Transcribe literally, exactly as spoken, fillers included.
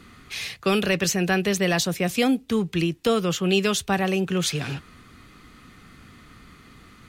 con representantes de la asociación Tupli, Todos Unidos para la Inclusión.